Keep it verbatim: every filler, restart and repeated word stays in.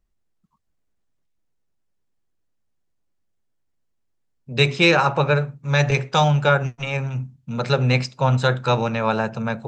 देखिए, आप अगर मैं देखता हूँ उनका नेम, मतलब नेक्स्ट कॉन्सर्ट कब होने वाला है, तो मैं